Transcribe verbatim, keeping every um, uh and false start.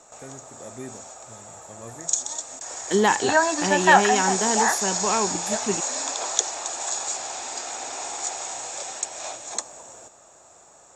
لازم تبقى بيضة يعني، فاهم قصدي؟ لا لا، هي هي عندها لسه بقع وبتزيد في